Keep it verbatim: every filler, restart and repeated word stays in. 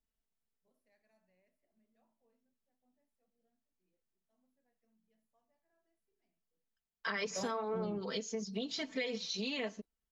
você agradece a melhor coisa que aconteceu durante o dia. Então, você vai ter um dia só de agradecimento. Aí são esses vinte e três dias